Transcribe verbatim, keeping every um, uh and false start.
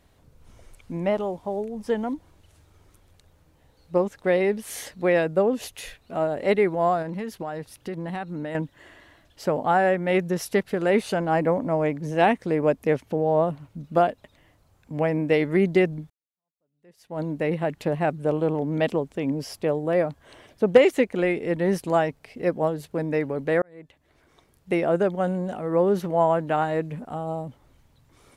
metal holes in them. Both graves where those, uh, Eddie Waugh and his wife didn't have them in. So I made the stipulation, I don't know exactly what they're for, but when they redid this one, they had to have the little metal things still there. So basically, it is like it was when they were buried. The other one, Rose Waugh, died uh,